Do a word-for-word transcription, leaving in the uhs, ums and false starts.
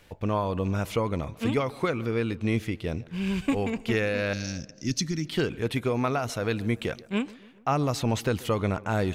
på några av de här frågorna. För mm. jag själv är väldigt nyfiken. Och eh, jag tycker det är kul. Jag tycker om man lär sig väldigt mycket. Mm. Alla som har ställt frågorna är ju